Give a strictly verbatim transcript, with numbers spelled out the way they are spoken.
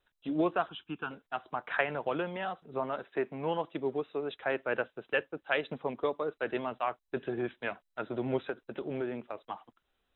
die Ursache spielt dann erstmal keine Rolle mehr, sondern es zählt nur noch die Bewusstlosigkeit, weil das das letzte Zeichen vom Körper ist, bei dem man sagt, bitte hilf mir. Also du musst jetzt bitte unbedingt was machen.